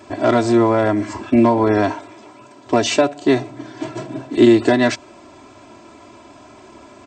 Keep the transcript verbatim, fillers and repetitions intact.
развиваем новые площадки и, конечно,